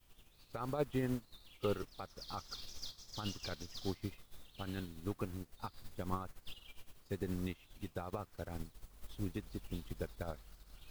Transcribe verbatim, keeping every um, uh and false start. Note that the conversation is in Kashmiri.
سامبھاجِین کٔر پتہٕ اکھ بنٛد کرنٕچ کوٗشش، پننٮ۪ن لوٗکن ہٕنٛز اکھ جماعت سِدھین نِش یہِ داواہ کران سوٗزِتھ زِ تِم چھِ غدار۔